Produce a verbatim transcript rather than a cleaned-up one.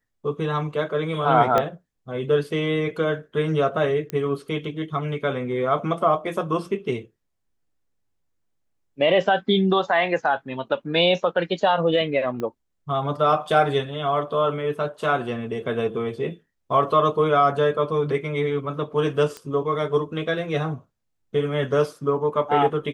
तो फिर हम क्या करेंगे मालूम हाँ है क्या? हाँ। हाँ, इधर से एक ट्रेन जाता है, फिर उसकी टिकट हम निकालेंगे। आप मतलब आपके साथ दोस्त कितने हैं? मेरे साथ तीन दोस्त आएंगे साथ में, मतलब मैं पकड़ के चार हो जाएंगे हम लोग। हाँ मतलब आप चार जने हैं, और तो और मेरे साथ चार जने देखा जाए तो वैसे। और तो और कोई आ जाएगा तो देखेंगे, मतलब पूरे दस लोगों का ग्रुप निकालेंगे हम। फिर मैं दस लोगों का पहले हाँ तो